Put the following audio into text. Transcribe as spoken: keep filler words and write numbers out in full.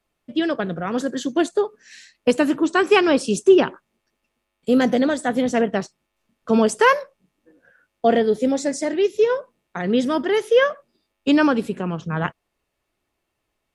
veintiuno, cuando aprobamos el presupuesto, esta circunstancia no existía y mantenemos estaciones abiertas como están o reducimos el servicio al mismo precio y no modificamos nada.